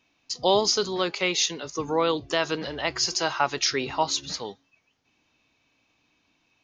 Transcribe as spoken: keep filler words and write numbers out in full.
Also the location of the Royal Devon and Exeter Havertree Hospital.